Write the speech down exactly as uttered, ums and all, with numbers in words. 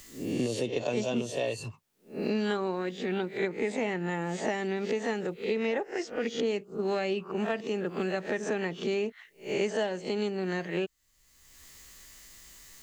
No sé qué tan sano sea eso. No, yo no creo que sea nada sano, empezando primero pues porque tú ahí compartiendo con la persona que estabas teniendo una relación